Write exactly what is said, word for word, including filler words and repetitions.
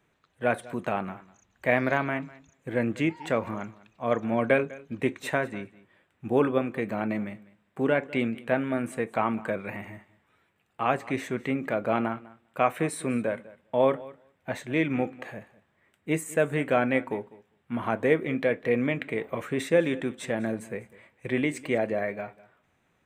Rajputana. Cameraman Ranjit Chauhan और model Diksha ji बोलबम के गाने में पूरा टीम तन मन से काम कर रहे हैं। आज की शूटिंग का गाना काफ़ी सुंदर और अश्लील मुक्त है। इस सभी गाने को महादेव इंटरटेनमेंट के ऑफिशियल यूट्यूब चैनल से रिलीज़ किया जाएगा।